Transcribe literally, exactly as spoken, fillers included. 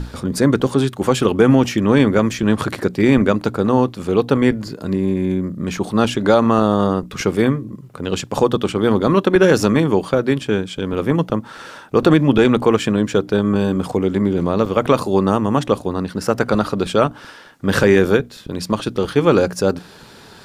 אנחנו נמצאים בתוך איזושהי תקופה של הרבה מאוד שינויים, גם שינויים חקיקתיים, גם תקנות, ולא תמיד אני משוכנע שגם התושבים, כנראה שפחות התושבים, וגם לא תמיד היזמים ועורכי הדין ש, שמלווים אותם, לא תמיד מודעים לכל השינויים שאתם מחוללים מלמעלה, ורק לאחרונה, ממש לאחרונה, נכנסה תקנה חדשה, מחייבת, אני אשמח שתרחיב עליה קצת,